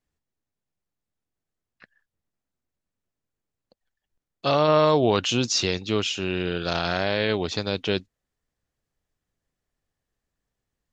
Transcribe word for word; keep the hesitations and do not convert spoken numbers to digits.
呃，我之前就是来我现在这